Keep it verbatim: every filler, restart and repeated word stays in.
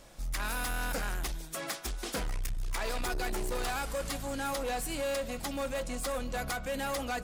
Ah, ayo maganizo yako tifuna uyasiye vikumo vetisonta kapena unga